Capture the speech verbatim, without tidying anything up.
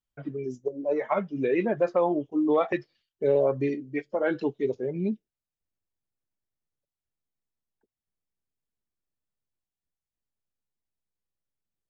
بالنسبه لاي حد العيله دفى، وكل واحد آه، بي- بيختار عيلته وكده، فاهمني؟